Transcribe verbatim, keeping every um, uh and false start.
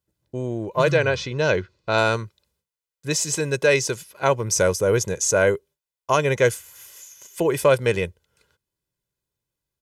Ooh, I don't actually know. Um, this is in the days of album sales, though, isn't it? So I'm going to go forty-five million.